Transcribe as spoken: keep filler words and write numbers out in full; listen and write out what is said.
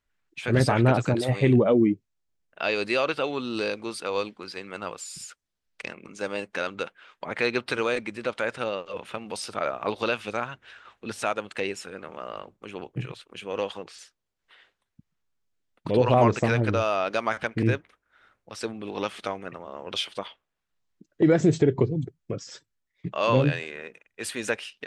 مش فاكر سمعت صراحة عنها الكاتب اصلا كان ان هي اسمه ايه. حلوه قوي. ايوه دي قريت اول جزء او اول جزئين منها بس، كان من زمان الكلام ده. وبعد كده جبت الرواية الجديدة بتاعتها، فاهم، بصيت على على الغلاف بتاعها، ولسه قاعدة متكيسة هنا، ما مش بق- مش بص- مش بقراها خالص. كنت الموضوع بروح صعب معرض الكتاب الصراحه. كده اجمع كام مم. كتاب واسيبهم بالغلاف بتاعهم هنا، ما برضاش افتحهم. يبقى اسمي اشتري الكتب بس. اه تمام. يعني اسمي زكي